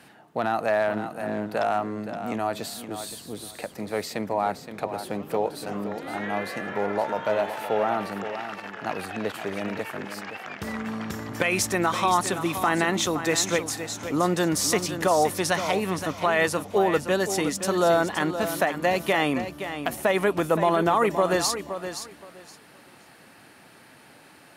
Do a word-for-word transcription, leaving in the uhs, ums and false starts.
went out there and, and um, you know, I just was, was kept things very simple. I had a couple of swing thoughts, and, and I was hitting the ball a lot, lot better for four rounds, and that was literally the only difference. Based in the heart of the financial district, London City Golf is a haven for players of all abilities to learn and perfect their game. A favourite with the Molinari brothers,